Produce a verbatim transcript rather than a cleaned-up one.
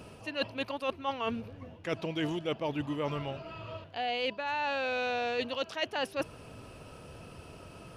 C'est notre mécontentement. Hein. Qu'attendez-vous de la part du gouvernement ? Eh ben, euh, une retraite à soixante